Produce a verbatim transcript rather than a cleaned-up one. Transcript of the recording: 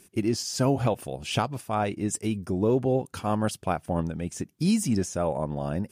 It is so helpful. Shopify is a global commerce platform that makes it easy to sell online